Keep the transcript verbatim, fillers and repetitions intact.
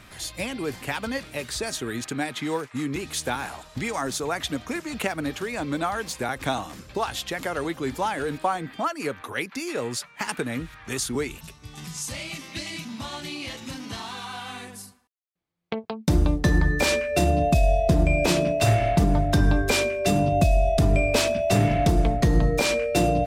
And with cabinet accessories to match your unique style. View our selection of Clearview cabinetry on Menards dot com. Plus, check out our weekly flyer and find plenty of great deals happening this week. Save big money at Menards.